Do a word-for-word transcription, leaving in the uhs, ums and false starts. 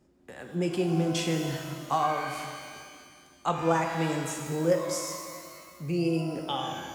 making mention of a black man's lips being uh,